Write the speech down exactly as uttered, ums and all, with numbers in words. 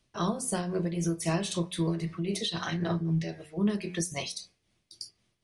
Aussagen über die Sozialstruktur und die politische Einordnung der Bewohner gibt es nicht.